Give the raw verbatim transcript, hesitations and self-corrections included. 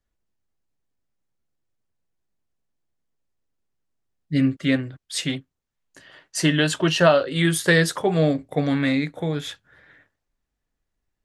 Entiendo, sí, sí lo he escuchado. ¿Y ustedes como, como médicos?